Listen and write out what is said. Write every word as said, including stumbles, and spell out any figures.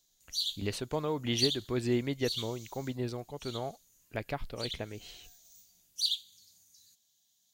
Il est cependant obligé de poser immédiatement une combinaison contenant la carte réclamée.